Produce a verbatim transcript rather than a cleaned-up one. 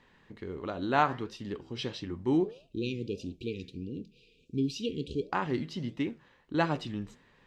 Donc euh, voilà, l'art doit-il rechercher le beau, l'art doit-il plaire à tout le monde, mais aussi entre art et utilité, l'art a-t-il une